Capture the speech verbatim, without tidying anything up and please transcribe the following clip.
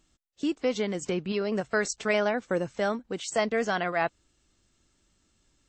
Heat Vision is debuting the first trailer for the film, which centers on a rap